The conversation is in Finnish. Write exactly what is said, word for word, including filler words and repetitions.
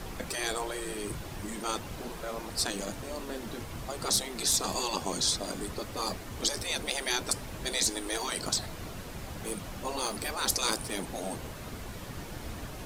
Jälkeen oli hyvät tunnelmat, sen jälkeen on menty aika synkissä alhoissa. Eli tota, kun sä tiedät mihin mä tästä menisin, niin me oikasen. Niin ollaan keväästä lähtien puhunut